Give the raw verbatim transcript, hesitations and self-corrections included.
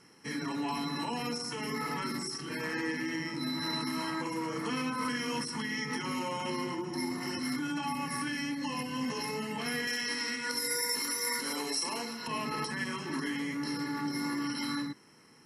In a one horse open sleigh, o'er the fields we go, laughing all the way. Bells on bobtail ring.